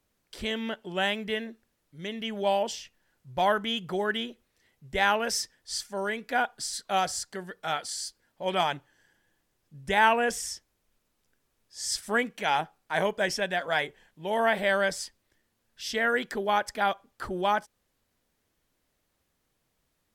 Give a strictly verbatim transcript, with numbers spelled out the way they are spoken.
Kim Langdon, Mindy Walsh, Barbie Gordy, Dallas Sfarinka, uh, uh, hold on, Dallas Sfrinka, I hope I said that right, Laura Harris, Sherry Kowatska, Kowats,